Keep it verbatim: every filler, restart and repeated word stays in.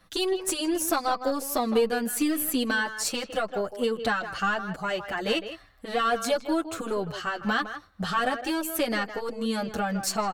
किम चीनसँगको संवेदनशील सीमा क्षेत्रको एउटा भाग भएकाले राज्यको ठुलो भागमा भारतीय सेनाको नियन्त्रण छ।